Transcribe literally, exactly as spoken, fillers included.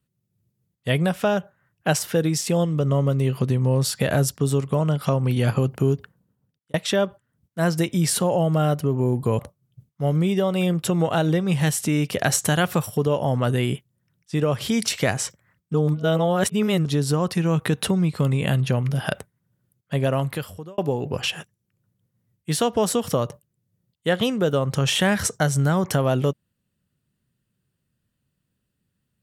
یک نفر از فریسیان به نام نیقودیموس که از بزرگان قوم یهود بود یک شب نزد عیسی آمد و به او گفت ما می دانیم تو معلمی هستی که از طرف خدا آمده ای، زیرا هیچ کس نمی‌داند انجازاتی را که تو می کنی انجام دهد مگر آنکه خدا با او باشد. عیسی پاسخ داد یقین بدان تا شخص از نو تولد